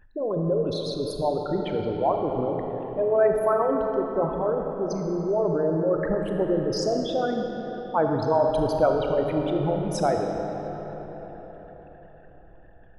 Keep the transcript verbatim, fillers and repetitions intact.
No one noticed so small a creature as a log of milk, and when I found that the hearth was even warmer and more comfortable than the sunshine, I resolved to establish my future home beside it.